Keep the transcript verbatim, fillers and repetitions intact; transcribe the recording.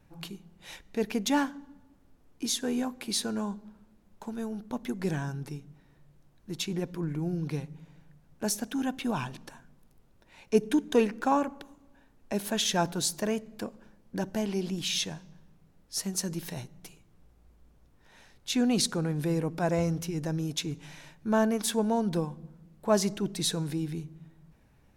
occhi, perché già i suoi occhi sono come un po' più grandi, le ciglia più lunghe, la statura più alta, e tutto il corpo è fasciato stretto da pelle liscia, senza difetti. Ci uniscono in vero parenti ed amici, ma nel suo mondo quasi tutti son vivi.